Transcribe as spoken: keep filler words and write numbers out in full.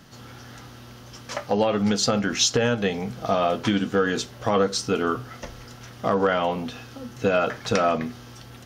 a lot of misunderstanding uh, due to various products that are around that um,